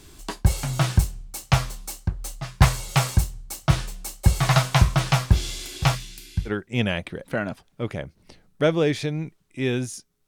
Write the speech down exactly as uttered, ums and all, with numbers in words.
That are inaccurate. Fair enough. Okay. Revelation is